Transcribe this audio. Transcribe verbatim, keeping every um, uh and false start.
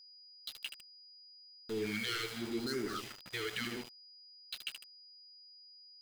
òun ní agogo mẹ́wàá ní ọjọ́rú.